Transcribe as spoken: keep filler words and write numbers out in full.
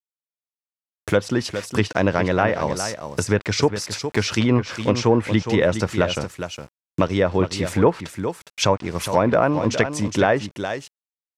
Plötzlich bricht eine Rangelei aus. Es wird geschubst, geschrien und schon fliegt die erste Flasche. Maria holt tief Luft, schaut ihre Freunde an und steckt sie gleich